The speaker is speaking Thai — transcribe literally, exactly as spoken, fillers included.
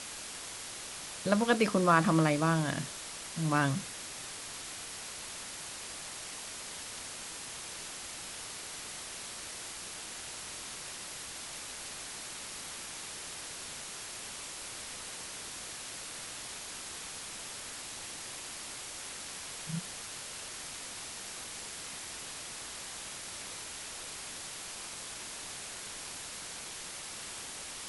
แล้วปกติคุณวาทำอะไรบ้างอะบ้าง